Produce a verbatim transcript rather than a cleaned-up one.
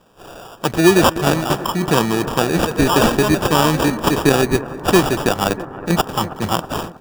Obwohl es kein akuter Notfall ist, gilt es für die zweiundsiebzigjährige zur Sicherheit ins Krankenhaus.